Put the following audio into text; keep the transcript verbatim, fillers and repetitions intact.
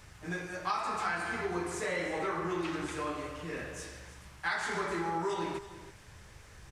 And then oftentimes people would say, well, they're really resilient kids. Actually, what they were really